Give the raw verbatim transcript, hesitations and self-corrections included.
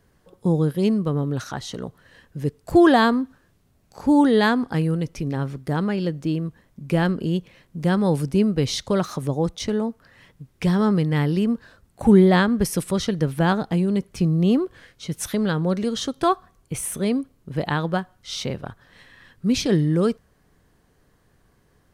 עוררין בממלכה שלו. וכולם, כולם היו נתיניו, גם הילדים, גם היא, גם העובדים באשכול החברות שלו, גם המנהלים, כולם בסופו של דבר היו נתינים שצריכים לעמוד לרשותו עשרים וארבע שבע. מי שלא